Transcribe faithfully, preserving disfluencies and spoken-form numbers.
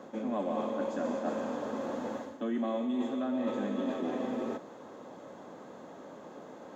평화와 같지 않다. 너희 마음이 혼란해지는 일도